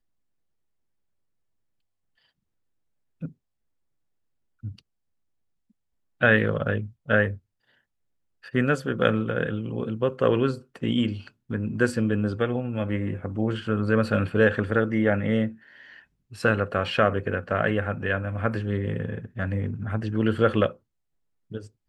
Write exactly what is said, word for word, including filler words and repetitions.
ايوه ايوه ايوه. في ناس بيبقى ال- ال- البط او الوز تقيل، بن- دسم بالنسبه لهم، ما بيحبوش زي مثلا الفراخ. الفراخ دي يعني ايه، سهله، بتاع الشعب كده، بتاع اي حد يعني، ما حدش بي يعني ما حدش بيقول الفراخ لا. بس